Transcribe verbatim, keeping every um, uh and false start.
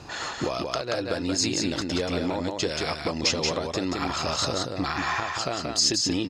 وقال البانيزي أن اختيار الموعد جاء عقب مشاورات مع مع حاخام سيدني